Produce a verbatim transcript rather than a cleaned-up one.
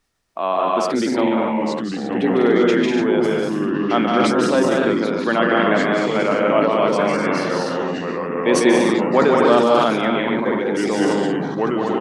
Uh, this can become particularly true with, on the personal side, because we're not going to have this out of box answers. So basically, what is left on the endpoint that we can still